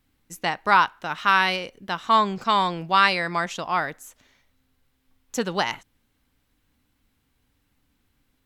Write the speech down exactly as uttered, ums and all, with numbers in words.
that brought the high, the Hong Kong wire martial arts to the West.